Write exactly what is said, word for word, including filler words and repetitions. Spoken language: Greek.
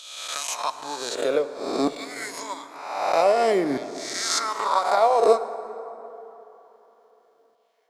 Και λέω...